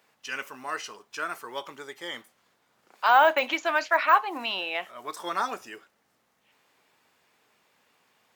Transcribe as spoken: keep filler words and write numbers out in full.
Jennifer Marshall. Jennifer, welcome to the cave. Oh, thank you so much for having me. Uh, what's going on with you?